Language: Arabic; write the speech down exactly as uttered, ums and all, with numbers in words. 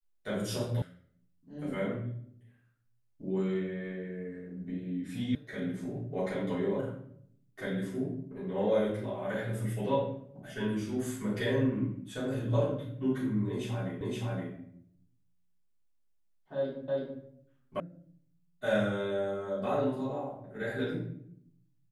كانت شطه. انت امم. فاهم؟ وفي كلفوه، هو كان طيار، كلفوه ان هو يطلع رحله في الفضاء عشان يشوف مكان شبه الارض ممكن نعيش عليه نعيش عليه. حلو حلو. آه بعد ما طلع الرحله دي،